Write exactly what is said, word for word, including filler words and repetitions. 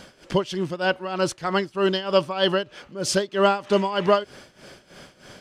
Pushing for that runner's coming through now, the favourite. Masika after My Bro.